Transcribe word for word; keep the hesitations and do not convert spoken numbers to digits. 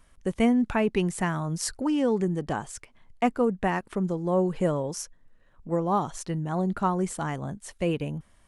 The thin piping sounds squealed in the dusk, echoed back from the low hills, were lost in melancholy silence, fading.